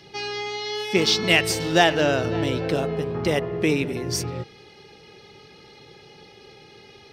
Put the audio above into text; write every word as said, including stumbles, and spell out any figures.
Fishnets, leather, makeup, and dead babies.